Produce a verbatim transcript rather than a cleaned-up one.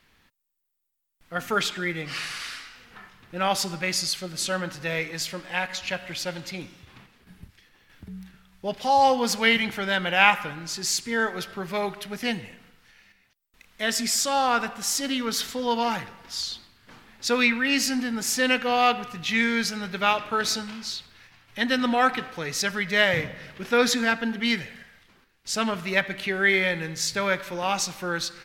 Our first reading, and also the basis for the sermon today, is from Acts chapter seventeen. While Paul was waiting for them at Athens, his spirit was provoked within him, as he saw that the city was full of idols. So he reasoned in the synagogue with the Jews and the devout persons, and in the marketplace every day with those who happened to be there. Some of the Epicurean and Stoic philosophers